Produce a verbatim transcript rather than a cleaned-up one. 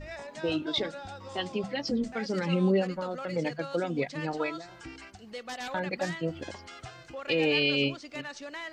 de ilusión. Cantinflas es un personaje muy amado también acá en Colombia. Mi abuela, fan de Cantinflas. Eh,